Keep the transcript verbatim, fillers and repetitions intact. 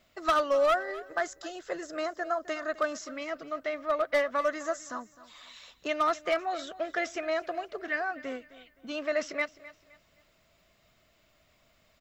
valor, mas que infelizmente não tem reconhecimento, não tem valorização. E nós temos um crescimento muito grande de envelhecimento